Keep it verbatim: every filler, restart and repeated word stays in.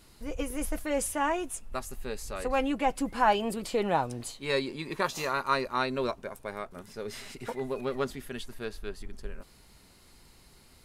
Is this the first side? That's the first side. So when you get to Pines, we turn round? Yeah, you, you can actually, I, I, I know that bit off by heart now. So if, if, once we finish the first verse, you can turn it up.